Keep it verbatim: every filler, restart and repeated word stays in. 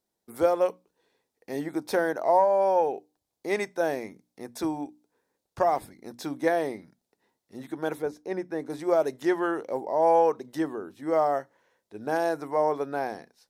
develop, and you can turn all anything into profit, into gain. And you can manifest anything because you are the giver of all the givers. You are the nines of all the nines.